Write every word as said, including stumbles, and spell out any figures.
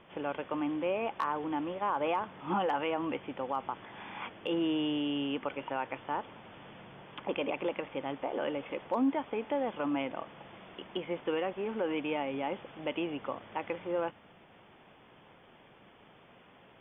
se lo recomendé a una amiga, a Bea. Hola Bea, un besito guapa. Y porque se va a casar y quería que le creciera el pelo. Y le dije, ponte aceite de romero. Y, y si estuviera aquí os lo diría ella, es verídico. Ha crecido bastante.